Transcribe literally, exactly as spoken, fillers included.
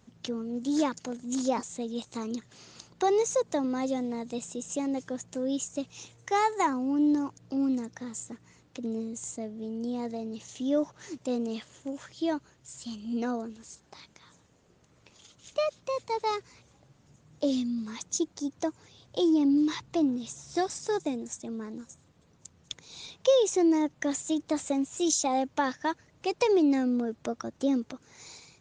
que un día podía ser extraño. Por eso tomaron la decisión de construirse cada uno una casa que les servía de refugio, de refugio si no nos atacaba. El más chiquito y el más perezoso de los hermanos, que hizo una casita sencilla de paja que terminó en muy poco tiempo.